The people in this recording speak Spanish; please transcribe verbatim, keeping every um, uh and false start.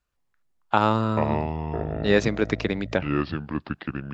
Ah, ella siempre te quiere Ah, imitar. y ella siempre te quiere imitar.